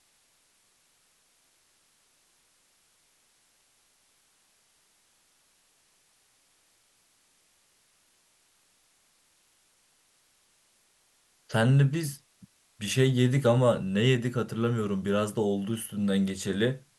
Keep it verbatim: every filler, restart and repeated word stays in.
Senle biz bir şey yedik ama ne yedik hatırlamıyorum. Biraz da oldu üstünden geçeli.